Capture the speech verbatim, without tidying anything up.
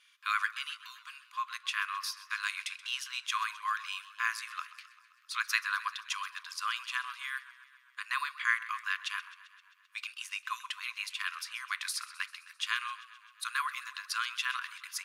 However, any open public channels allow you to easily join or leave as you like. So let's say that I want to join the design channel here, and now I'm part of that channel. We can easily go to any of these channels here by just selecting the channel. So now we're in the design channel, and you can see